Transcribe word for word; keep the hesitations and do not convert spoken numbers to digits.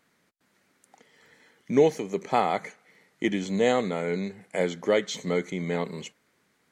North of the park, it is now known as Great Smoky Mountains.